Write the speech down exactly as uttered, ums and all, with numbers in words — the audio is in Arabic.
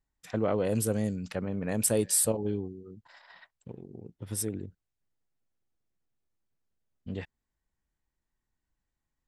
حلوة أوي أيام زمان، كمان من أيام سيد الصاوي و... والتفاصيل دي. دي